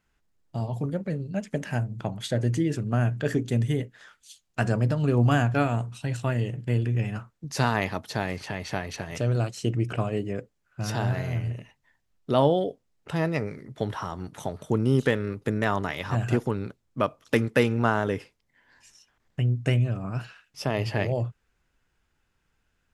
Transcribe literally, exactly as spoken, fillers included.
อ๋อคุณก็เป็นน่าจะเป็นทางของ strategy ส่วนมากก็คือเกมที่อาจจะไม่ต้องเร็วมากก็ค่อยๆเรื่อยๆเนาะใช่ครับใช่ใช่ใช่ใช่ใช้เวลาคิดวิเคราะห์เยอะๆอ่าใช่แล้วถ้างั้นอย่างผมถามของคุณนี่เป็นเป็นแนวไหนครับที่คุณนะครับแบบเต็งๆมาเลยเต็งๆเหรอใช่โอ้โหใช่